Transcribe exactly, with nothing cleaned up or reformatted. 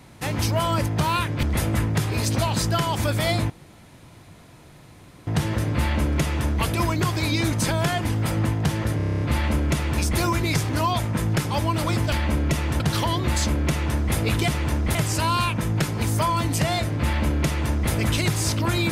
And drive back. He's lost half of it. I'll do another U-turn. He's doing his nut. I want to hit the, the cunt. He gets out. He finds it. The kid's screaming.